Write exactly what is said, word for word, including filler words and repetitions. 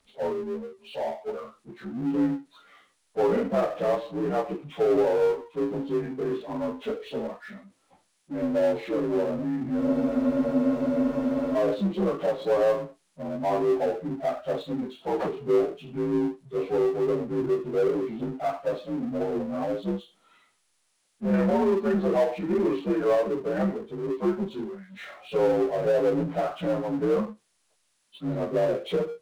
as part of the software that you're using. For impact tests, we have to control our frequency based on our tip selection. And I'll show you what I mean here. Uh, this is our test lab, a module called impact testing. It's purpose-built to do just what we're going to do here today, which is impact testing and modal analysis. And one of the things that helps you do is figure out the bandwidth of the frequency range. So I have an impact channel here, and I've got a tip